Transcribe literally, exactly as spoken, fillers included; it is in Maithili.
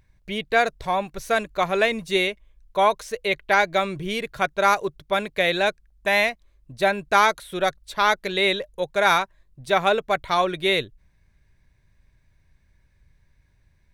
पीटर थॉम्पसन कहलनि जे कॉक्स एकटा गम्भीर खतरा उत्पन्न कयलक तेँ जनताक सुरक्षाक लेल ओकरा जहल पठाओल गेल।